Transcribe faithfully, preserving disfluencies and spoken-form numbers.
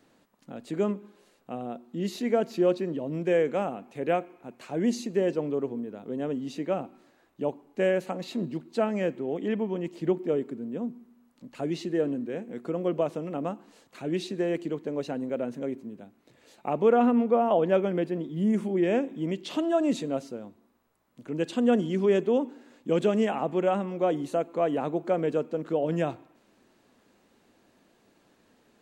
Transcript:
지금 이 시가 지어진 연대가 대략 다윗 시대 정도로 봅니다. 왜냐하면 이 시가 역대상 십육 장에도 일부분이 기록되어 있거든요. 다윗 시대였는데 그런 걸 봐서는 아마 다윗 시대에 기록된 것이 아닌가라는 생각이 듭니다. 아브라함과 언약을 맺은 이후에 이미 천년이 지났어요. 그런데 천년 이후에도 여전히 아브라함과 이삭과 야곱과 맺었던 그 언약,